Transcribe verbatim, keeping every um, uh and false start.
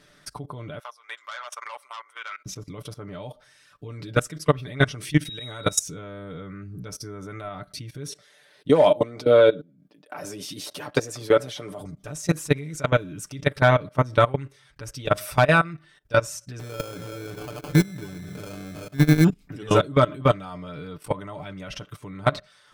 gucke und einfach so nebenbei was am Laufen haben will, dann ist das, läuft das bei mir auch. Und das gibt es, glaube ich, in England schon viel, viel länger, dass, äh, dass dieser Sender aktiv ist. Ja, und äh, also ich, ich habe das jetzt nicht so ganz verstanden, warum das jetzt der Gag ist, aber es geht ja klar quasi darum, dass die ja feiern, dass diese, äh, dieser Über, Übernahme äh, vor genau einem Jahr stattgefunden hat.